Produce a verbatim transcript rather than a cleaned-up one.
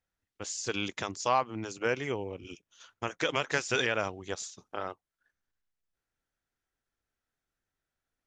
بس اللي كان صعب بالنسبة لي هو المركز مركز، يا لهوي يس آه.